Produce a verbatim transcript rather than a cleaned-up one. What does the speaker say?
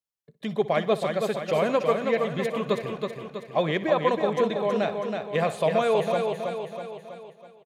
ତିଙ୍କୁ ପାଇବା ସକାଶେ ଚୟନ ପ୍ରକ୍ରିୟାଟି ବିସ୍ତୃତ ଥିଲା। ଆଉ ଏବେ ଆପଣ କହୁଛନ୍ତି କଣ ନା ଏହା ସମୟ ଓ